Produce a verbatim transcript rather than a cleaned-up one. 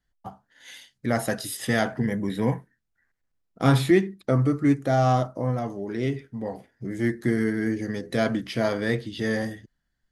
Il a satisfait à tous mes besoins. Ensuite, un peu plus tard, on l'a volé. Bon, vu que je m'étais habitué avec, j'ai